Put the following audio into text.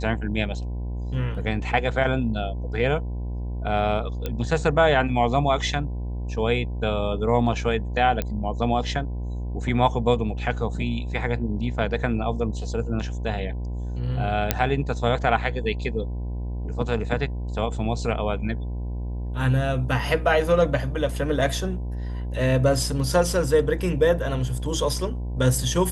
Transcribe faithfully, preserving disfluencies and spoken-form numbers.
تسعين في المية مثلا. امم فكانت حاجه فعلا آه، مبهره. آه، المسلسل بقى يعني معظمه اكشن، شويه آه، دراما، شويه بتاع، لكن معظمه اكشن، وفي مواقف برضه مضحكه، وفي في حاجات من دي، فده كان من افضل المسلسلات اللي انا شفتها يعني. امم آه، هل انت اتفرجت على حاجه زي كده الفتره اللي فاتت، سواء في مصر او اجنبي؟ انا بحب، عايز اقول لك بحب الافلام الاكشن. آه، بس مسلسل زي بريكنج باد انا ما شفتوش اصلا، بس شفت